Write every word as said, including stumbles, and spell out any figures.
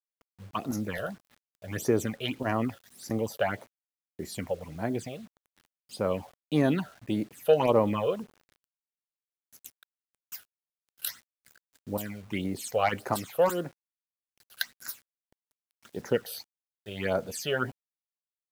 button there. And this is an eight round single stack, very simple little magazine. So in the full auto mode, when the slide comes forward, it trips the, uh, the sear